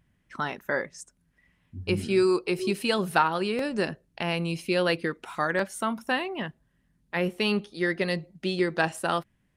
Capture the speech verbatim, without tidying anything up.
client first. Mm-hmm. If you if you feel valued and you feel like you're part of something, I think you're gonna be your best self.